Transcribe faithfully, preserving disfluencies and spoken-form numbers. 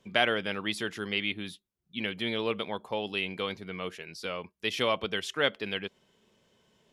better than a researcher maybe who's, you know, doing it a little bit more coldly and going through the motions. So they show up with their script and they're just